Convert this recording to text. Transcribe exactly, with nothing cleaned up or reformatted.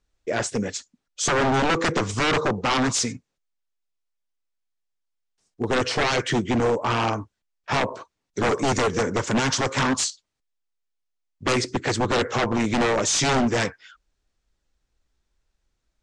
estimates. So when we look at the vertical balancing, we're going to try to, you know, um, help, you know, either the, the financial accounts based, because we're going to probably, you know, assume that